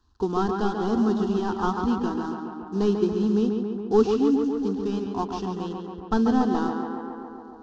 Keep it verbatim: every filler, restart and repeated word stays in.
کمار کا غیر مجریہ آخری گانا نئی دہلی میں اوشین سنفین آکشن میں پندرہ لاکھ